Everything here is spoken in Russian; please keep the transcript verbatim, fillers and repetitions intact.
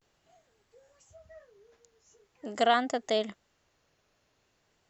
гранд отель